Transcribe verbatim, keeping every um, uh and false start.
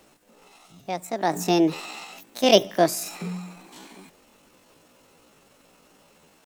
head sõbrad siin kirikus.